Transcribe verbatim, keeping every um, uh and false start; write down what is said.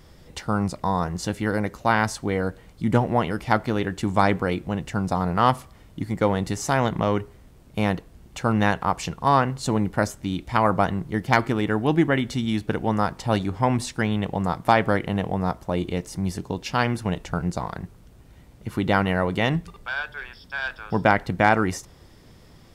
turns on. So if you're in a class where you don't want your calculator to vibrate when it turns on and off, you can go into silent mode and turn that option on. So when you press the power button, your calculator will be ready to use, but it will not tell you home screen, it will not vibrate, and it will not play its musical chimes when it turns on. If we down arrow again, we're back to battery.